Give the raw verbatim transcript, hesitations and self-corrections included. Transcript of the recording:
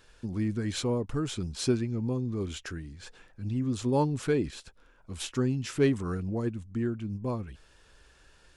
They saw a person sitting among those trees, and he was long-faced, of strange favor and white of beard and body.